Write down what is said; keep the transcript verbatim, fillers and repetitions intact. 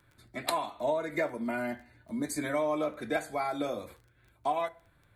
and art all together, man. I'm mixing it all up because that's what I love. Art,